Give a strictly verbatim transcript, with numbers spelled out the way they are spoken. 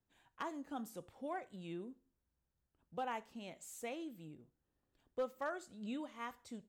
I can come support you, but I can't save you. But first, you have to